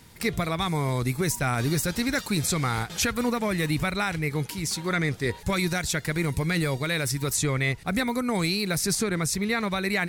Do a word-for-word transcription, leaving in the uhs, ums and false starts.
che parlavamo di questa, di questa attività qui, insomma ci è venuta voglia di parlarne con chi sicuramente può aiutarci a capire un po' meglio qual è la situazione. Abbiamo con noi l'assessore Massimiliano Valeriani.